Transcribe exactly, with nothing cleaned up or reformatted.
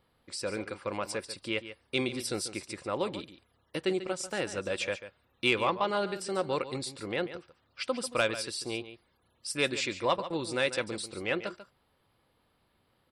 рынка фармацевтики и медицинских технологий – это непростая задача, и вам понадобится набор инструментов, чтобы справиться с ней. В следующих главах вы узнаете об инструментах,